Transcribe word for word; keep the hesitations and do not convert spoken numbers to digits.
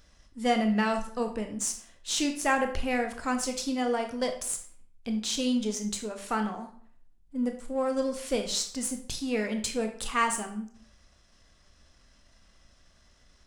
Then a mouth opens, shoots out a pair of concertina-like lips, and changes into a funnel, and the poor little fish disappear into a chasm.